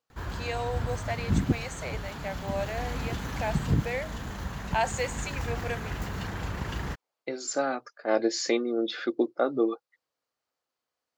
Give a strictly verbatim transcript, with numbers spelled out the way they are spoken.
que eu gostaria de conhecer, né? Que agora ia ficar super acessível para mim. Exato, cara, sem nenhum dificultador.